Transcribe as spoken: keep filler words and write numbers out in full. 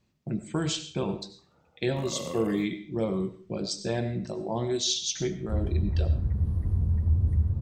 When first built, Aylesbury Road was then the longest straight road in Dublin.